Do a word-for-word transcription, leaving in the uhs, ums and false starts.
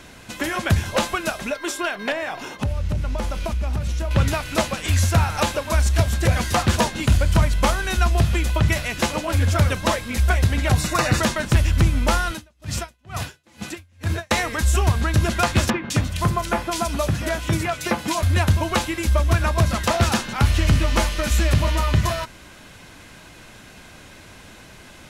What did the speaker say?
Feel me? Open up, let me slam now. Hard than the motherfucker, hush, show enough. Lower east side of the west coast, take a fuck funky. But twice burning, I won't be forgetting the one you tried to break me, fake me, yo, slam, represent me, mine in the place I dwell. Deep in the air, it's on, ring the bell, you speak from my mental, I'm low. Yeah, see, I think you're now, but wicked even when I was a bug. I came to represent where I'm from.